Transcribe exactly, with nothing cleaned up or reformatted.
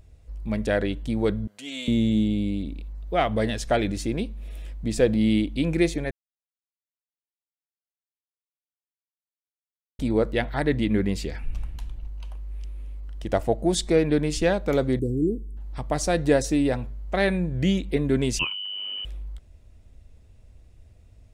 mencari keyword di wah banyak sekali di sini. Bisa di Inggris, United keyword yang ada di Indonesia. Kita fokus ke Indonesia terlebih dahulu. Apa saja sih yang tren di Indonesia?